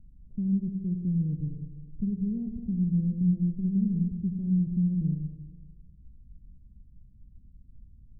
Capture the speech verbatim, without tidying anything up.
Tom was shaking a little, but he grew up stronger, and then for the moment he saw nothing at all.